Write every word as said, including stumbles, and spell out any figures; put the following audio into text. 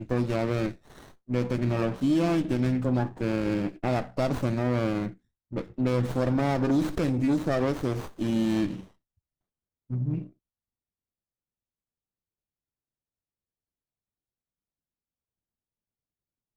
pues ya de, de tecnología y tienen como que adaptarse, ¿no? De, de, de forma brusca incluso a veces y... Ujú.